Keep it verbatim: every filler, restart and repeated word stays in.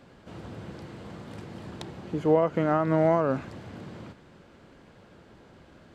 He's walking on the water.